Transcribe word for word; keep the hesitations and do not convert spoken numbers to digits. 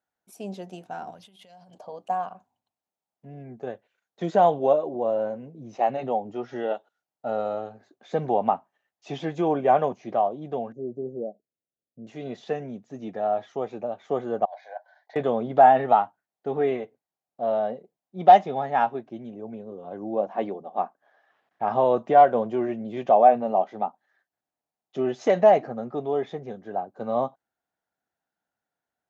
性质地方，我就觉得很头大。嗯，对，就像我我以前那种就是，呃，申博嘛，其实就两种渠道，一种是就是你去申你自己的硕士的硕士的导师，这种一般是吧，都会呃，一般情况下会给你留名额，如果他有的话。然后第二种就是你去找外面的老师嘛，就是现在可能更多是申请制了，可能